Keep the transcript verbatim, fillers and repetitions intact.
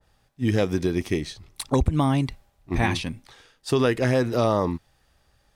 you have the dedication. Open mind, mm-hmm. passion. So like I had um,